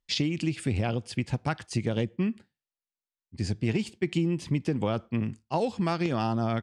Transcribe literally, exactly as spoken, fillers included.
schädlich für Herz wie Tabakzigaretten. Und dieser Bericht beginnt mit den Worten: Auch Marihuana